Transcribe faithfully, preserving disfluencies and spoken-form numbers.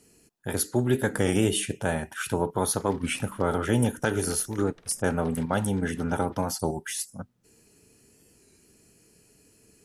Республика Корея считает, что вопрос об обычных вооружениях также заслуживает постоянного внимания международного сообщества.